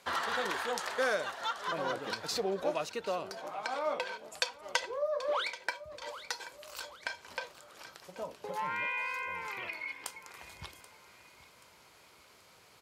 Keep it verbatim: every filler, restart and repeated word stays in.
설탕이 있어? 네. 아, 진짜 먹을까? 어, 맛있겠다. 설탕, 설탕 있나?